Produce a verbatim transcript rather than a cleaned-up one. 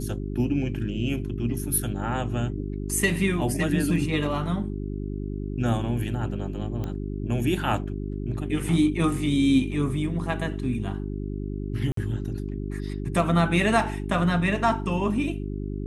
tudo muito limpo, tudo funcionava. Você viu, você viu sujeira lá, não? Não, não vi nada, nada, nada, nada. Não vi rato. Nunca vi. Eu vi, rato. eu vi, eu vi um ratatouille lá. Eu tava na beira da, tava na beira da torre.